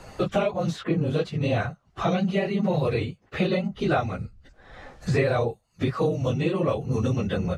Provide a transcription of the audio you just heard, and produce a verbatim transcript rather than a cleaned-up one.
फोथाराव अन-स्क्रिन नुजाथिनाया फालांगियारि महरै फेलें किलामोन, जेराव बिखौ मोननै रलाव नुनो मोनदोंमोन।